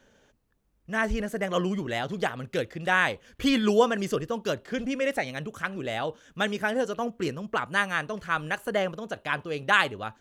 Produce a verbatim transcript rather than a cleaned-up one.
หน้าที่นักแสดงเรารู้อยู่แล้วทุกอย่างมันเกิดขึ้นได้พี่รู้ว่ามันมีส่วนที่ต้องเกิดขึ้นพี่ไม่ได้ใส่อย่างนั้นทุกครั้งอยู่แล้วมันมีครั้งที่เราจะต้องเปลี่ยนต้องปรับหน้างานต้องทำนักแสดงมันต้องจัดการตัวเองได้เดี๋ยววะ